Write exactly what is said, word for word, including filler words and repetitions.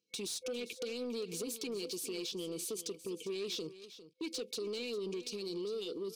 to strike down the existing legislation on assisted procreation, which up till now under Tannen law was